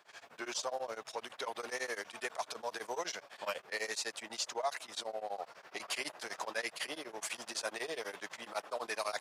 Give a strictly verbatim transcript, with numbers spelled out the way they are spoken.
deux cents producteurs de lait du département des Vosges. Ouais. Et c'est une histoire qu'ils ont écrite, qu'on a écrite au fil des années. Depuis maintenant, on est dans la